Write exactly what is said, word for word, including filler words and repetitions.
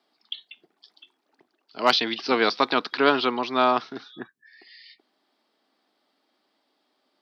A właśnie, widzowie, ostatnio odkryłem, że można